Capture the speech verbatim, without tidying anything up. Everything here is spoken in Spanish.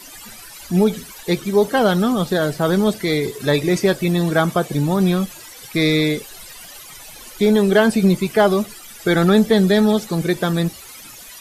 muy equivocada, ¿no? O sea, sabemos que la iglesia tiene un gran patrimonio, que tiene un gran significado, pero no entendemos concretamente